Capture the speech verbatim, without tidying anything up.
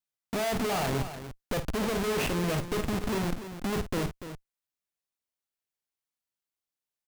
third life, the preservation was typically useful